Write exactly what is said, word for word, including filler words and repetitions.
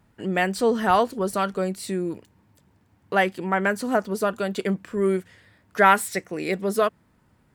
mental health was not going to, like, my mental health was not going to improve drastically. It was not